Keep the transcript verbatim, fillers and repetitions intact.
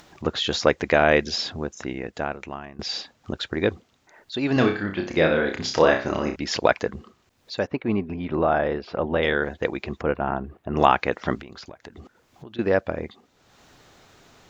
Looks just like the guides with the dotted lines. Looks pretty good. So even though we grouped it together, it can still accidentally be selected. So I think we need to utilize a layer that we can put it on and lock it from being selected. We'll do that by